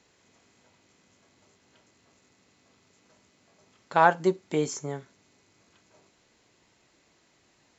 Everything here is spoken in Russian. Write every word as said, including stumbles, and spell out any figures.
cardi b песня